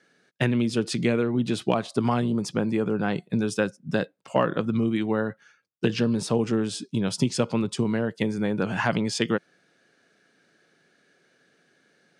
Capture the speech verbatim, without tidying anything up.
enemies are together. We just watched The Monuments Men the other night, and there's that that part of the movie where the German soldiers, you know, sneaks up on the two Americans and they end up having a cigarette.